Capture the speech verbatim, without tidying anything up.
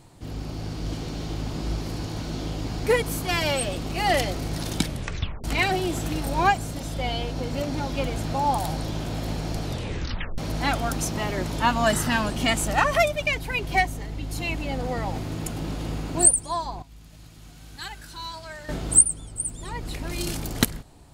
Good stay, good. Now he's, he wants to stay because then he'll get his ball. That works better. I've always found with Kessa. How do you think I train Kessa to be champion of the world? With a ball. Not a collar, not a treat.